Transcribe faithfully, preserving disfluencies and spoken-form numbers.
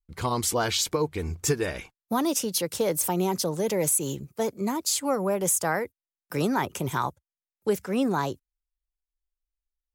com slash spoken today. Want to teach your kids financial literacy, but not sure where to start? Greenlight can help. With Greenlight,